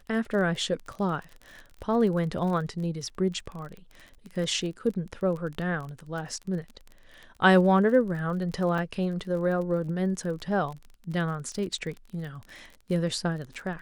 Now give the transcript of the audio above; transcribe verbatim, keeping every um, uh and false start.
After I shook Clive, Polly went on to Nita's bridge party, because she couldn't throw her down at the last minute. I wandered around until I came to the Railroad Men's Hotel, down on State Street, you know, the other side of the track.